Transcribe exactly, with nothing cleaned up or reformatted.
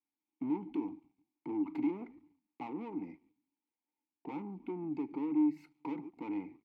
mutuo pulcrior pavone, quantum decoris corpore